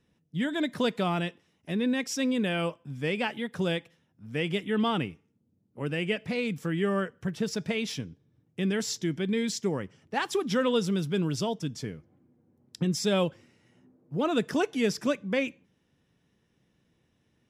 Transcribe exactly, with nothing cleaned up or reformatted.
You're going to click on it, and the next thing you know, they got your click, they get your money, or they get paid for your participation in their stupid news story. That's what journalism has been resulted to. And so one of the clickiest clickbait